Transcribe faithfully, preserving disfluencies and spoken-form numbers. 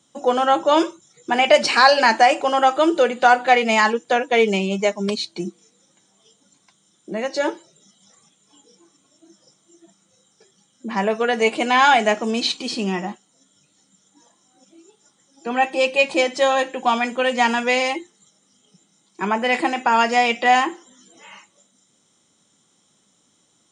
কোনো রকম মানে এটা ঝাল না, তাই কোনো রকম তরি তরকারি নেই, আলুর তরকারি নেই। এই দেখো মিষ্টি, দেখেছো? ভালো করে দেখে নাও। এই দেখো মিষ্টি সিঙ্গারা। তোমরা কে কে খেয়েছো একটু কমেন্ট করে জানাবে। আমাদের এখানে পাওয়া যায় এটা।